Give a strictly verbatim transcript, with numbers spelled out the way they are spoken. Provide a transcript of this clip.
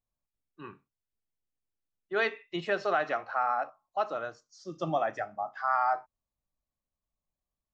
嗯，因为的确是来讲他，或者是这么来讲吧，他